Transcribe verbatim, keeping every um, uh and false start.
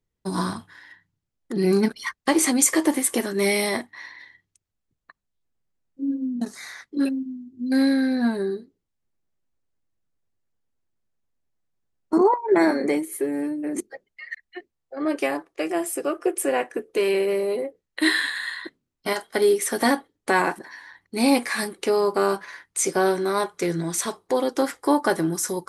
は、うん、でもやっぱり寂しかったですけどね。うん、うん、うん。そうなんです。そのギャップがすごく辛くて、やっぱり育ったね、環境が違うなっていうのは札幌と福岡でもそう